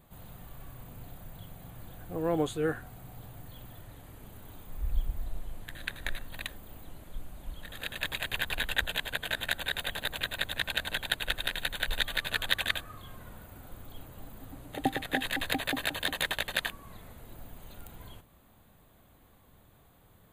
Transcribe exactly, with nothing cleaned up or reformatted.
Oh, we're almost there.